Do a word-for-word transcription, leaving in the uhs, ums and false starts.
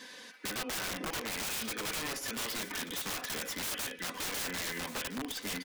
Любая договоренность должны предусматривать меры, направленные на борьбу с ним.